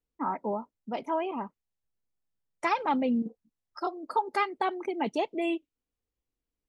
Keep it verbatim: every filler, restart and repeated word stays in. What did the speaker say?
Hỏi: "Ủa, vậy thôi á hả?" Cái mà mình không không cam tâm khi mà chết đi